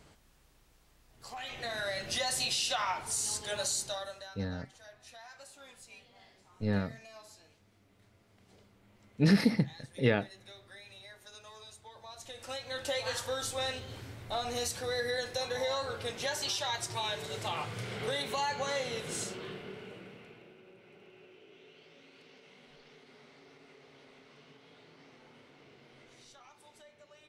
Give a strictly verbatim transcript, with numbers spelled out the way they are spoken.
Kleitner and Jesse Schatz gonna start him down yeah. the backtrack. Travis Runcie, yeah. Aaron Nelson. yeah. Ready to go green here for the Northern Sport Mods. Can Kleitner take his first win on his career here in Thunder Hill, or can Jesse Schatz climb to the top? Green flag waves. Schatz will take the lead